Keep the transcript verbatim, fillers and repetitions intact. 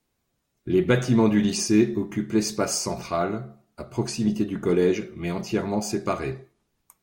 Les bâtiments du lycée occupent l'espace central, à proximité du collège mais entièrement séparés.